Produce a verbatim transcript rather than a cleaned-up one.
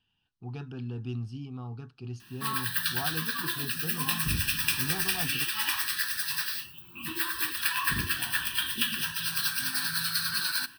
وجاب بنزيما وجاب كريستيانو. وعلى ذكر كريستيانو ده ان هو طبعا